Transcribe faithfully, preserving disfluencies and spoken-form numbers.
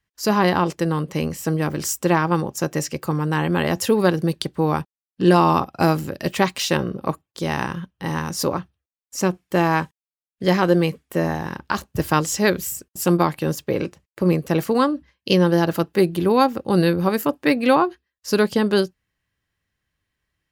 så har jag alltid någonting som jag vill sträva mot så att det ska komma närmare. Jag tror väldigt mycket på law of attraction och eh, eh, så. Så att eh, jag hade mitt eh, attefallshus som bakgrundsbild på min telefon innan vi hade fått bygglov, och nu har vi fått bygglov, så då kan jag byta